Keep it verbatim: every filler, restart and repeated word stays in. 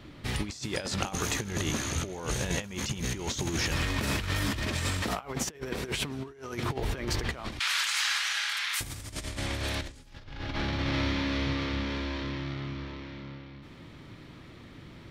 we see as an opportunity for an M eighteen fuel solution? I would say that there's some really cool things to come.